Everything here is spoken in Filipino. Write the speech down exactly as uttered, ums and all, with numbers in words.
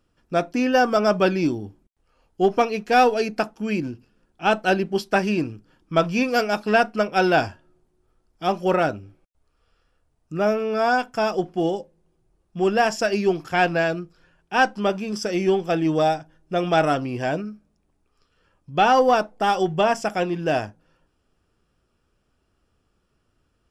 na tila mga baliw, upang ikaw ay takwil at alipustahin maging ang aklat ng Allah, ang Quran. Nangakaupo mula sa iyong kanan at maging sa iyong kaliwa ng maramihan? Bawat tao ba sa kanila